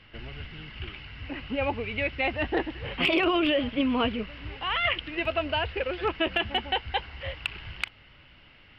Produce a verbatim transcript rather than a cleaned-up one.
Ты можешь не идти. Я могу видео снять. А я уже снимаю. А, ты мне потом дашь, хорошо?